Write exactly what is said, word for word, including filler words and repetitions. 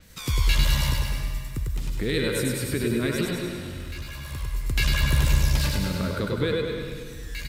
Okay, that seems to fit in nicely. And then back up a bit.